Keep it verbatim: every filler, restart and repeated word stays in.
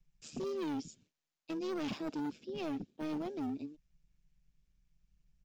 Seers, and they were held in fear by women and